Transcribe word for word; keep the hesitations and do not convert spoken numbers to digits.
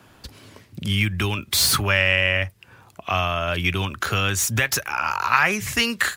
you don't swear, uh, you don't curse. That I think